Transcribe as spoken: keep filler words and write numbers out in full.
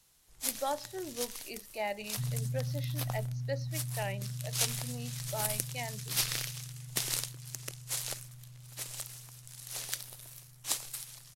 The Gospel book is carried in procession at specific times, accompanied by candles.